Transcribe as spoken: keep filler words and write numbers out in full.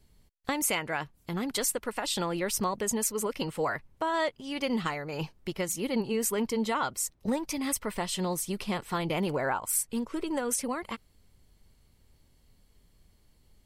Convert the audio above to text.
I'm Sandra, and I'm just the professional your small business was looking for. But you didn't hire me because you didn't use LinkedIn Jobs. LinkedIn has professionals you can't find anywhere else, including those who aren't...